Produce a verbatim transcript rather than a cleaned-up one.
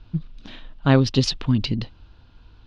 I was disappointed.